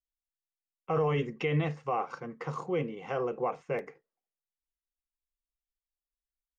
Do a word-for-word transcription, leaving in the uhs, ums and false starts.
Yr oedd geneth fach yn cychwyn i hel y gwartheg.